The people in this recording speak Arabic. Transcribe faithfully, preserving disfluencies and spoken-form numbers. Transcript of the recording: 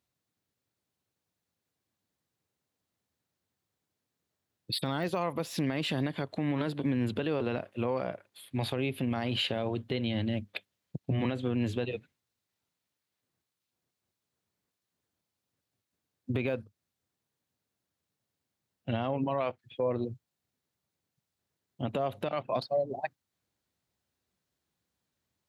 بس انا عايز اعرف بس المعيشة هناك هتكون مناسبة بالنسبة لي ولا لا، اللي هو مصاريف المعيشة والدنيا هناك هتكون مناسبة بالنسبة لي ولا- بجد. انا اول مرة اعرف الحوار ده. انا تعرف تعرف اسعار الاكل.